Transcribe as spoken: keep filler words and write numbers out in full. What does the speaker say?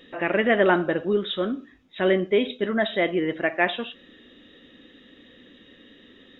La carrera de Lambert Wilson s'alenteix per una sèrie de fracassos.